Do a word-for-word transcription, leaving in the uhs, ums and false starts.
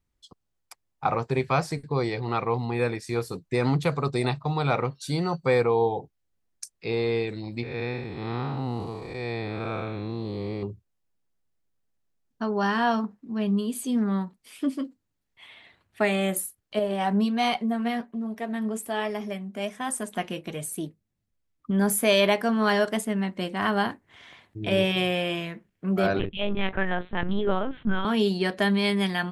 Arroz trifásico y es un arroz muy delicioso. Tiene mucha proteína, es como el arroz chino, pero eh, di- eh, Oh, wow, buenísimo. Pues eh, a mí me, no me, nunca me han gustado las lentejas hasta que crecí. No sé, era como algo que se me pegaba eh, de vale. pequeña con los amigos, ¿no? Y yo también en la